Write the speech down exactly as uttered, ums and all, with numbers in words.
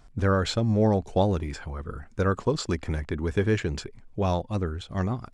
There are some moral qualities, however, that are closely connected with efficiency, while others are not.